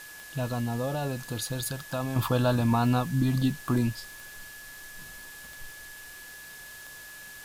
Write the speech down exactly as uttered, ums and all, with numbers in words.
La ganadora del tercer certamen fue la alemana Birgit Prinz.